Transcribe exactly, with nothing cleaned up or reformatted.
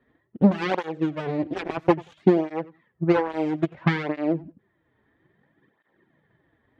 nowadays even your message to really become